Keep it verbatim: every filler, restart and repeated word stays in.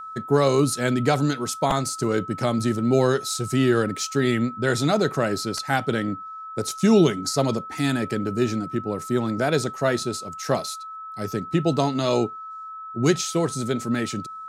It grows and the government response to it becomes even more severe and extreme. There's another crisis happening that's fueling some of the panic and division that people are feeling. That is a crisis of trust. I think people don't know which sources of information